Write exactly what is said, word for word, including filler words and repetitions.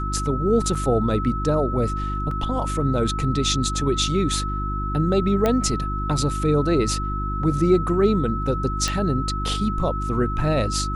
the waterfall may be dealt with apart from those conditions to its use, and may be rented, as a field is, with the agreement that the tenant keep up the repairs.